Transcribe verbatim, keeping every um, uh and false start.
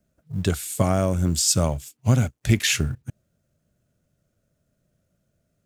defile himself. What a picture.